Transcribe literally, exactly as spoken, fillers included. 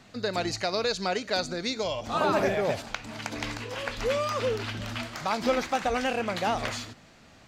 De Mariscadores Maricas de Vigo. ¡Vale! Van con los pantalones remangados.